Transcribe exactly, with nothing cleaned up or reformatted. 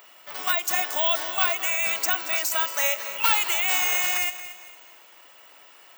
ไม่ใช่คนไม่ดีฉันมีสติไม่ดี